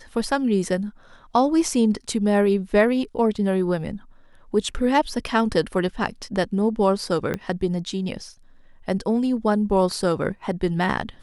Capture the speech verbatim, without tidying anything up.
for some reason, always seemed to marry very ordinary women, which perhaps accounted for the fact that no Borlsover had been a genius, and only one Borlsover had been mad.